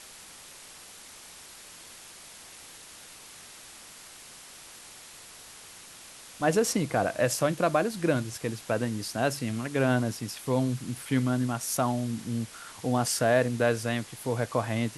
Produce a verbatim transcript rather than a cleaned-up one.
Mas assim, cara, é só em trabalhos grandes que eles pedem isso, né? Assim, uma grana, assim, se for um, um filme, uma animação, um, uma série, um desenho que for recorrente